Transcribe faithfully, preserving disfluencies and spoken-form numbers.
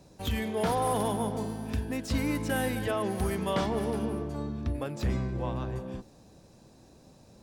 住我，你此際又回眸，問情懷。